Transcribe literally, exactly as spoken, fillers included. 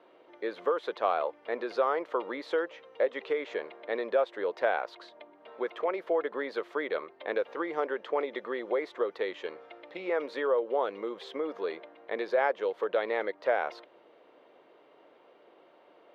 is versatile and designed for research, education, and industrial tasks. With twenty-four degrees of freedom and a three hundred twenty degree waist rotation, P M zero one moves smoothly and is agile for dynamic tasks.